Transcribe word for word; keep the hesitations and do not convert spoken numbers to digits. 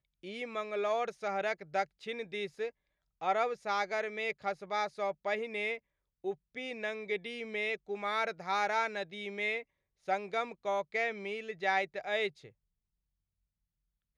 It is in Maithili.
ई मंगलौर शहरक दक्षिण दिस अरब सागरमे खसबासँ पहिने उप्पिनंगडीमे कुमारधारा नदीमे सङ्गम कऽ कए मिल जाइत अछि।